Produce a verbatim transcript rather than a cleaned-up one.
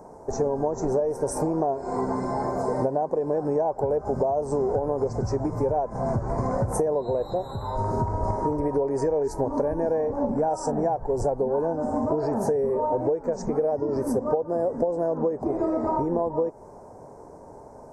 ćemo moći zaista s njima da napravimo jednu jako lepu bazu onoga što će biti rad celog leta. Individualizirali smo trenere, ja sam jako zadovoljan. Užice je odbojkaški grad, Užice poznaje odbojku, ima odbojku.